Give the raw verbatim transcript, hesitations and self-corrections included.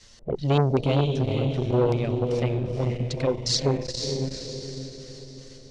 Lynn began to want to worry on what thing wanted to go to sleep.